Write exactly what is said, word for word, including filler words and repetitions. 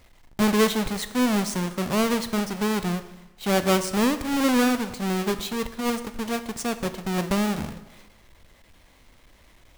and wishing to screen herself from all responsibility, she had lost no time in writing to me that she had caused the projected supper to be abandoned.